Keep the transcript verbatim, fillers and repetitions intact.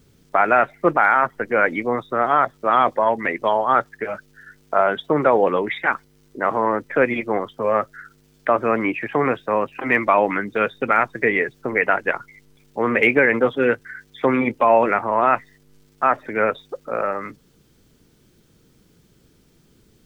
买了四百二十个，一共是二十二包，每包二十个，呃，送到我楼下，然后特地跟我说，到时候你去送的时候，顺便把我们这四百二十个也送给大家。我们每一个人都是送一包，然后二二十个，呃。